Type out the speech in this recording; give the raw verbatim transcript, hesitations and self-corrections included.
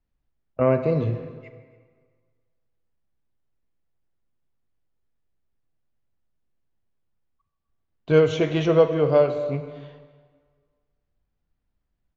Não entendi. Eu cheguei a jogar Biohazard, sim.